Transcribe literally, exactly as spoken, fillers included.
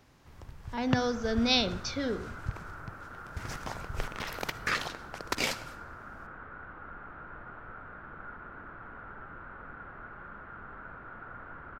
I know the name too.